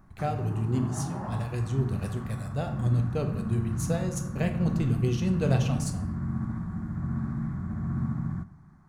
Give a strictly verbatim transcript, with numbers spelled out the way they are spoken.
cadre d'une émission à la radio de Radio-Canada en octobre deux mille seize, raconter l'origine de la chanson.